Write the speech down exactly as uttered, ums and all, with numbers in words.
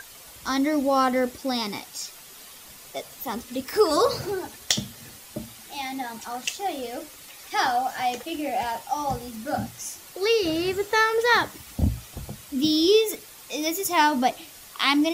underwater planet. That sounds pretty cool. And um, I'll show you how I figure out all these books. Leave a thumbs up. These, this is how, but I'm gonna